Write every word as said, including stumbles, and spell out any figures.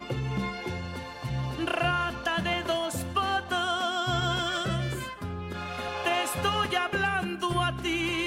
Rata de dos patas, te estoy hablando a ti.